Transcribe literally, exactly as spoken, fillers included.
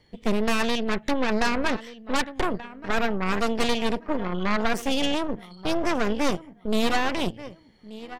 திருநாளில் மட்டும் அல்லாமல் மற்றும் வரும் மாதங்களில் இருக்கும் அமாவாசையிலும் இங்கு வந்து நீராடி